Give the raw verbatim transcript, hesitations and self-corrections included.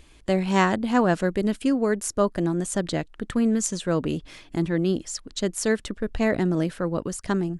There had, however, been a few words spoken on the subject between Missus Roby and her niece, which had served to prepare Emily for what was coming.